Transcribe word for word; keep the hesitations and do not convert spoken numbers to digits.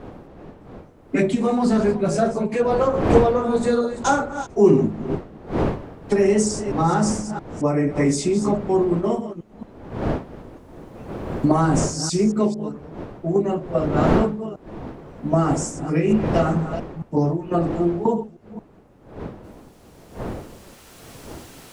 Y aquí vamos a reemplazar con qué valor. ¿Qué valor nos dio? Ah, uno. tres más cuarenta y cinco por uno más cinco por uno al cuadrado más treinta por uno al cubo